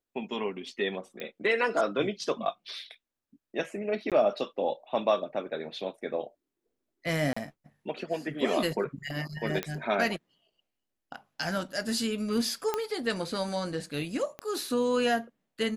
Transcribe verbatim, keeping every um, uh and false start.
コントロールしていますね。で、なんか土日とか、休みの日はちょっとハンバーガー食べたりもしますけど、ええもう基本的にはこれ、これです。はい。やっぱり、ああの、私、息子見ててもそう思うんですけど、よくそうやって